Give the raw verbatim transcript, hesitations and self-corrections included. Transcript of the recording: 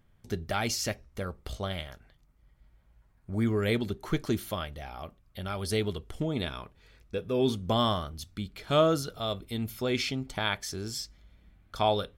to dissect their plan, we were able to quickly find out, and I was able to point out, that those bonds, because of inflation taxes, call it